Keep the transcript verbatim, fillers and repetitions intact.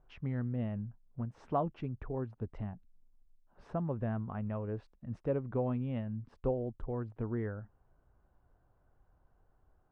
Kashmir men went slouching towards the tent. Some of them, I noticed, instead of going in, stole towards the rear.